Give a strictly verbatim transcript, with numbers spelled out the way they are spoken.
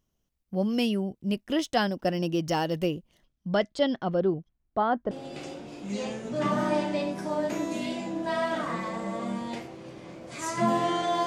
ಒಮ್ಮೆಯೂ ನಿಕೃಷ್ಟಾನುಕರಣೆಗೆ ಜಾರದೆ ಬಚ್ಚನ್ ಅವರು ಪಾತ್ರ